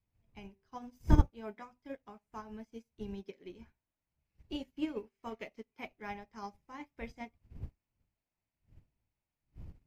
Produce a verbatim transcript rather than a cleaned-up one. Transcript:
and consult your doctor or pharmacist immediately. If you forget to take Rhinathiol five percent